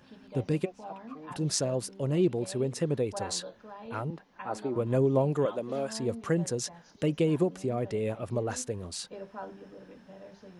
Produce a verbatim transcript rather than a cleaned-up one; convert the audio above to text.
The bigots had proved themselves unable to intimidate us, and, as we were no longer at the mercy of printers, they gave up the idea of molesting us.